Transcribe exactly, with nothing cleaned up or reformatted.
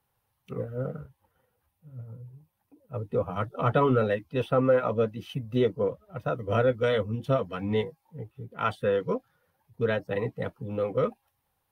अब त्यो हट हटाउनलाई त्यो समय अवधि सिद्धिएको अर्थात् घर गए हुन्छ भन्ने आशयको कुरा चाहिँ त्यहाँ पुग्न गयो।